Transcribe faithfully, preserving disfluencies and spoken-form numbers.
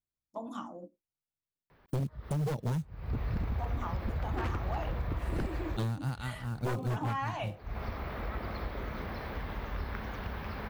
Bông hậu. Bông, bông hậu á? Bông hậu tức là hoa hậu ấy. À à à à. Bông là hoa ấy.